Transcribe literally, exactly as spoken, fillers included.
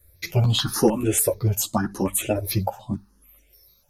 ursprüngliche Form des Sockels bei Porzellanfiguren.